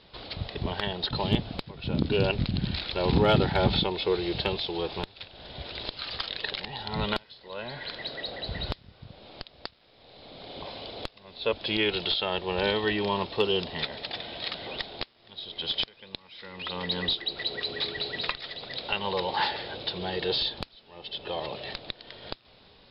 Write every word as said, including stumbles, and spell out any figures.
Get my hands clean. Works out good. But I would rather have some sort of utensil with me. Okay, on the next layer. It's up to you to decide whatever you want to put in here. This is just chicken, mushrooms, onions, and a little tomatoes, some roasted garlic.